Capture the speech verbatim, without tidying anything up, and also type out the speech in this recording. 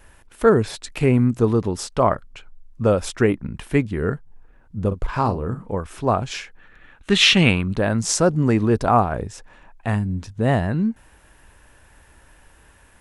First came the little start, the straightened figure, the pallor or flush, the shamed and suddenly lit eyes, and then